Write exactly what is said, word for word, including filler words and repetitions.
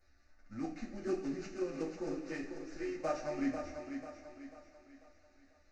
লক্ষ্মী পুজোর অভিষ্ট লক্ষ্য হচ্ছে শ্রী বা সমৃদ্ধি।